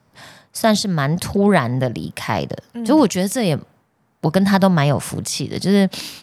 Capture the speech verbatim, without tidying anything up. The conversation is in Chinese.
算是蛮突然的离开的，嗯、就我觉得这也我跟他都蛮有福气的，就是